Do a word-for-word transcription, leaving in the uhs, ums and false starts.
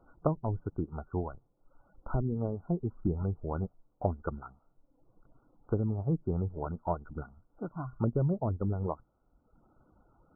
ต้องเอาสติมาช่วยทำยังไงให้ไอ้เสียงในหัวเนี่ยอ่อนกำลังจะทำยังไงให้เสียงในหัวเนี่ยอ่อนกำลังมันจะไม่อ่อนกำลังหรอก